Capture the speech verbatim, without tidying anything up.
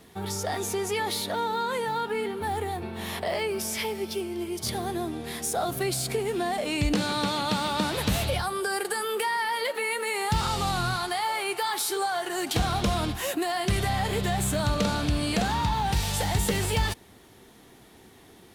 Sensiz yaşayabilmerem ey sevgili canım, saf eşkime inan. Yandırdın kalbimi aman ey kaşları kaman, beni derde salan ya sensiz yaş